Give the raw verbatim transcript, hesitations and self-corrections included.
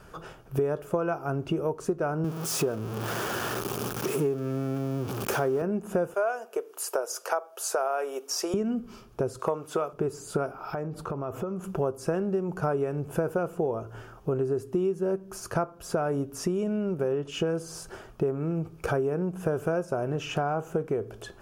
wertvolle Antioxidantien. Im Cayennepfeffer gibt es das Capsaicin, das kommt zu, bis zu eins Komma fünf Prozent im Cayennepfeffer vor. Und es ist dieses Capsaicin, welches dem Cayennepfeffer seine Schärfe gibt.